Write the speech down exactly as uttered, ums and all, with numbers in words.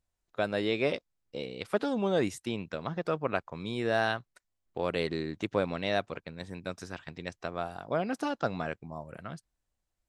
Cuando llegué, eh, fue todo un mundo distinto, más que todo por la comida, por el tipo de moneda, porque en ese entonces Argentina estaba, bueno, no estaba tan mal como ahora, ¿no?